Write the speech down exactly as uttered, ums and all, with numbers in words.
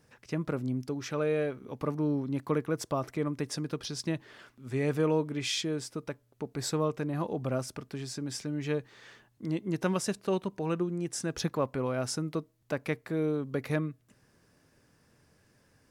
K těm prvním, to už ale je opravdu několik let zpátky, jenom teď se mi to přesně vyjevilo, když jsi to tak popisoval ten jeho obraz, protože si myslím, že mě, mě tam vlastně v tohoto pohledu nic nepřekvapilo. Já jsem to tak, jak Beckham